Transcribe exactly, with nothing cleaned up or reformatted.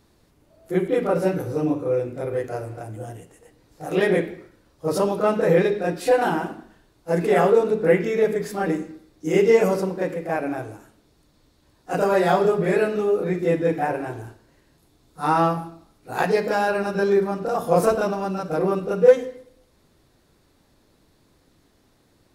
Fifty percent ಹೊಸ ಮುಖಗಳನ್ನು ತರಬೇಕಾದಂಥ ಅನಿವಾರ್ಯತೆ ಇದೆ. ತರಲೇಬೇಕು. ಹೊಸ ಮುಖ ಅಂತ ಹೇಳಿದ ತಕ್ಷಣ ಅದಕ್ಕೆ ಯಾವುದೋ ಒಂದು ಕ್ರೈಟೀರಿಯಾ ಫಿಕ್ಸ್ ಮಾಡಿ ಏಜೇ ಹೊಸ ಮುಖಕ್ಕೆ ಕಾರಣ ಅಲ್ಲ, ಅಥವಾ ಯಾವುದೋ ಬೇರೊಂದು ರೀತಿಯದ್ದೇ ಕಾರಣ ಅಲ್ಲ. ಆ ರಾಜಕಾರಣದಲ್ಲಿರುವಂಥ ಹೊಸತನವನ್ನು ತರುವಂಥದ್ದೇ